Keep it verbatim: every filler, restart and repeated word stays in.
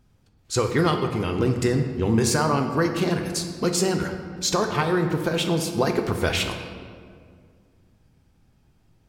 So if you're not looking on LinkedIn, you'll miss out on great candidates like Sandra. Start hiring professionals like a professional.